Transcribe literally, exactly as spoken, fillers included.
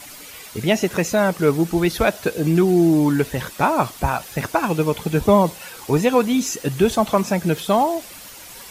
Eh bien, c'est très simple. Vous pouvez soit nous le faire part, pas faire part de votre demande au zéro dix deux cent trente-cinq neuf cents,